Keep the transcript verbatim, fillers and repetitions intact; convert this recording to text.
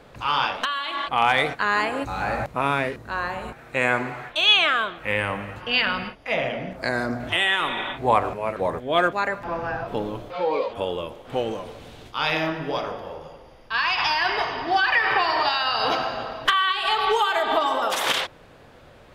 I. I. I. I. I. I. Am. Am. Am. Am. Am. Am. Am. Water. Water. Water. Water. Water polo. Polo. Polo. Polo. Polo. I am water polo. I am water polo.